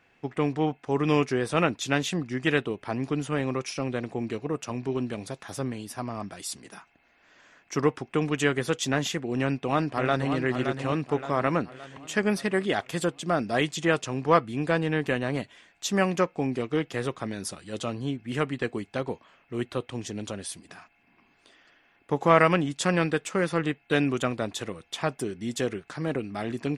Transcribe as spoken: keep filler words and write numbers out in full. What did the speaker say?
북동부 보르노주에서는 지난 십육일에도 반군 소행으로 추정되는 공격으로 정부군 병사 다섯 명이 사망한 바 있습니다. 주로 북동부 지역에서 지난 십오 년 동안 반란 행위를 일으켜온 보코하람은 최근 세력이 약해졌지만 나이지리아 정부와 민간인을 겨냥해 치명적 공격을 계속하면서 여전히 위협이 되고 있다고 로이터 통신은 전했습니다. 보코하람은 이천 년대 초에 설립된 무장단체로 차드, 니제르, 카메룬, 말리 등